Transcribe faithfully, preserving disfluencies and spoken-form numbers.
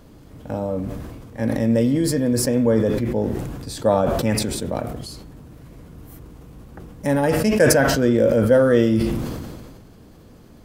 Um, and, and they use it in the same way that people describe cancer survivors. And I think that's actually a, a very